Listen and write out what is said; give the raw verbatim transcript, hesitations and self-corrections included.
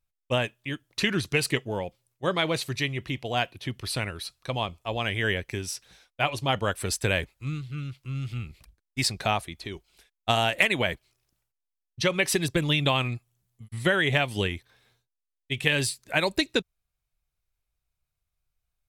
But your Tudor's Biscuit World, where are my West Virginia people at, the two percenters? Come on, I want to hear you, because that was my breakfast today. Mm-hmm, mm-hmm. Decent coffee, too. Uh, anyway, Joe Mixon has been leaned on very heavily because I don't think the